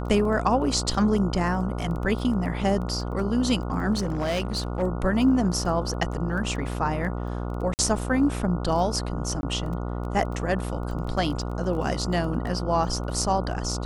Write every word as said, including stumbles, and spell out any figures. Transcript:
They were always tumbling down and breaking their heads, or losing arms and legs, or burning themselves at the nursery fire, or suffering from doll's consumption, that dreadful complaint otherwise known as loss of sawdust.